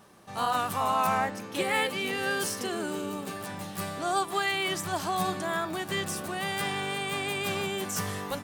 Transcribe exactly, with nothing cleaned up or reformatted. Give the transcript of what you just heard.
are hard to get used to. Love weighs the whole down with its weight.